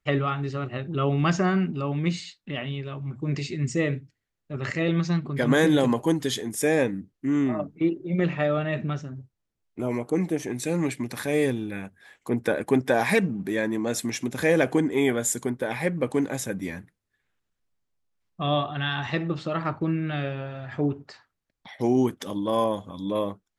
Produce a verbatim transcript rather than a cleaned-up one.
حلو، عندي سؤال حلو. لو مثلا لو مش يعني لو ما كنتش انسان، تتخيل مثلا كنت كمان ممكن لو تبقى، ما كنتش انسان. اه امم ايه ايه من الحيوانات مثلا؟ لو ما كنتش انسان مش متخيل. كنت كنت احب يعني، بس مش متخيل اكون ايه، بس كنت احب اكون اسد يعني. اه انا احب بصراحة اكون آه، حوت. حوت، الله الله.